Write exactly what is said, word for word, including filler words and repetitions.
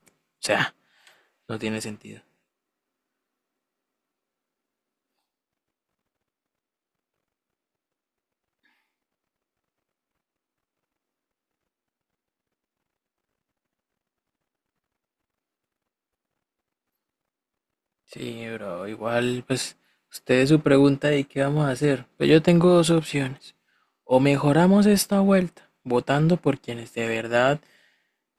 O sea, no tiene sentido. Sí, bro, igual, pues, usted su pregunta y qué vamos a hacer. Pues yo tengo dos opciones. O mejoramos esta vuelta, votando por quienes de verdad